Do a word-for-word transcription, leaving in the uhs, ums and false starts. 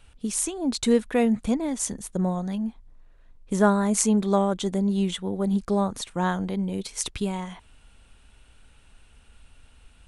He seemed to have grown thinner since the morning. His eyes seemed larger than usual when he glanced round and noticed Pierre.